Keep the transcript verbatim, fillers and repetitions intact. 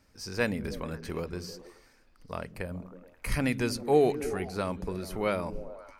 There's any, there's one or two others, like um, Canida's Ought, for example, as well.